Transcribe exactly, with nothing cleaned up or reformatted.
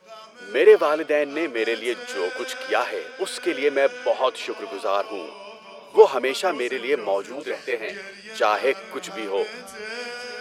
मेरे वालिदैन ने मेरे लिए जो कुछ किया है उसके लिए मैं बहुत शुक्रगुजार हूँ। वो हमेशा मेरे लिए मौजूद रहते हैं, चाहे कुछ भी हो।